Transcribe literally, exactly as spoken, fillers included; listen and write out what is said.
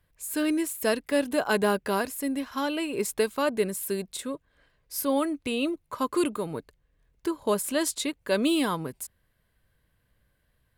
سٲنس سرکردٕ اداکار سٕنٛد حالٕے استعفا دنہٕ سۭتۍ چھ سون ٹیم کھۄکھُر گوٚمت تہٕ حوصلس چھےٚ کمی آمٕژ۔